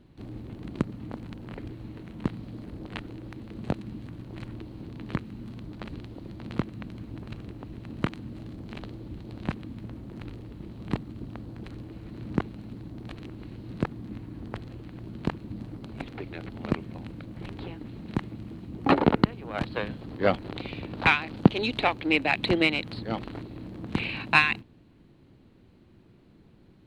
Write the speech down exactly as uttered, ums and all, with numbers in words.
Yeah. Uh, can you talk to me about two minutes? Yeah. Uh,